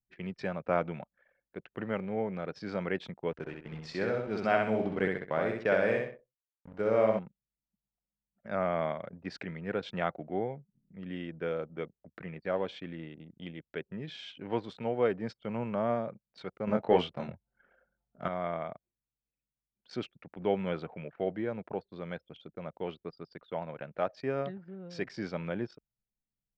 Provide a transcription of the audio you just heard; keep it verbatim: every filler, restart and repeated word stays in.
дефиниция на тая дума. Като примерно на расизъм речниковата дефиниция, да знаем много добре каква е. Тя е да а, дискриминираш някого или да, да го принизяваш или, или петниш въз основа единствено на цвета на кожата му. А, същото подобно е за хомофобия, но просто заместваш цвета на кожата с сексуална ориентация. За... Сексизъм, нали?